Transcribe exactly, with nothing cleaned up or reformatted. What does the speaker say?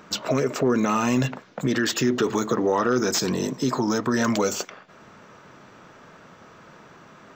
It's zero point four nine meters cubed of liquid water that's in equilibrium with